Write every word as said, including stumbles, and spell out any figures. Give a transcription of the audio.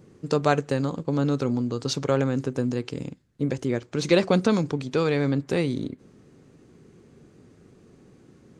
punto aparte, ¿no? Como en otro mundo. Entonces probablemente tendré que investigar. Pero si quieres, cuéntame un poquito brevemente y